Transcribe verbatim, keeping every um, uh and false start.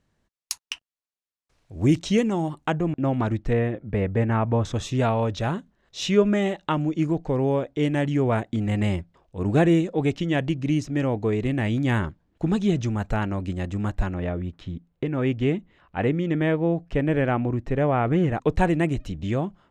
Wiki ĩno andũ no marute mbembe na mboco ciao nja ciũme amu igũkorwo ĩna riũa inene. Ũrugarĩ ũgĩkinya degrees mĩrongo ĩrĩ na inya. Kumagia Jumatano nginya Jumatano ya wiki ĩno ĩngĩ, arĩmi nĩ megũkenerera mũrutĩre wa wĩra ũtarĩ na gĩtithio